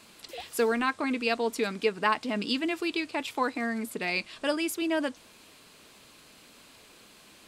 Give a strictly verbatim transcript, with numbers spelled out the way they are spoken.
So we're not going to be able to um, give that to him, even if we do catch four herrings today, but at least we know that